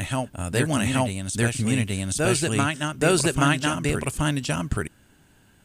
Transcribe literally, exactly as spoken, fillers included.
help. Uh, they want to help their community, and especially those that might not be those that might not be able to find a job pretty.